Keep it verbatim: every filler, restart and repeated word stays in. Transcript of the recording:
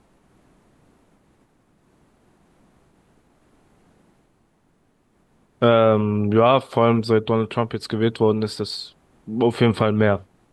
Ähm, ja, vor allem seit Donald Trump jetzt gewählt worden ist, das auf jeden Fall mehr.